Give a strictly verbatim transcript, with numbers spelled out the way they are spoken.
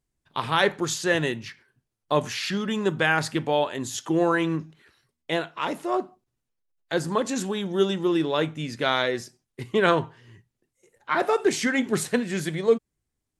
a high percentage of shooting the basketball and scoring. And I thought, as much as we really, really like these guys, you know, I thought the shooting percentages, if you look